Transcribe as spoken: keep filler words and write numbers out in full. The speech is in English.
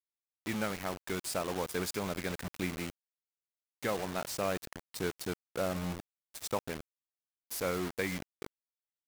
even knowing how good Salah was, they were still never going to completely go on that side to to, um, to stop him. So they